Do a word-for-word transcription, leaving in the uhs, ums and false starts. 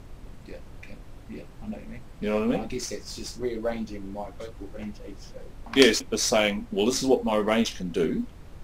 Yeah, okay. Yeah, I know what you mean. You know what I mean? I guess it's just rearranging my vocal range. So. Yes, it's saying, well, this is what my range can do.